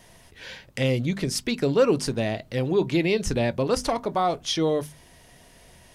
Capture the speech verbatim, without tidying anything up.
And you can speak a little to that, and we'll get into that. But let's talk about your